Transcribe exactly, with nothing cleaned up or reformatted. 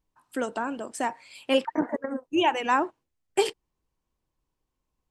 flotando. O sea, el carro se me movía de lado.